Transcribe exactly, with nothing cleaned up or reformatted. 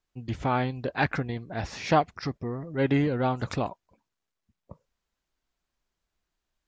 Define the acronym as Sharp Trooper Ready Around the Clock.